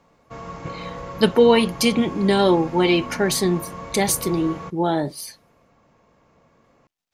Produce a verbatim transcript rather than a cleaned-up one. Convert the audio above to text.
The boy didn't know what a person's destiny was.